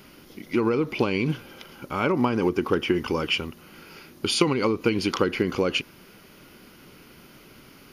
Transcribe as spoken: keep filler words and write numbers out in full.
you know, rather plain. I don't mind that with the Criterion Collection. There's so many other things in Criterion Collection.